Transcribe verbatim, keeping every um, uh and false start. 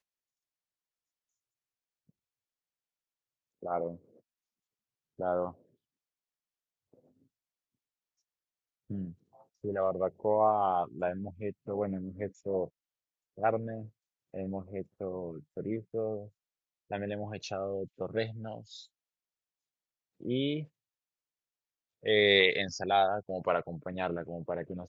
Claro, claro. Mm. Sí, la barbacoa la hemos hecho, bueno, hemos hecho carne, hemos hecho chorizo, también le hemos echado torreznos y eh, ensalada como para acompañarla, como para que no